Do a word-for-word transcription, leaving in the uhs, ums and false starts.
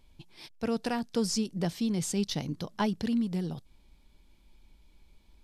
protrattosi da fine Seicento ai primi dell'Ottocento.